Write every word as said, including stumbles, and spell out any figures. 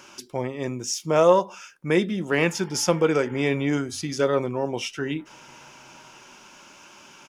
this point, and the smell may be rancid to somebody like me and you who sees that on the normal street.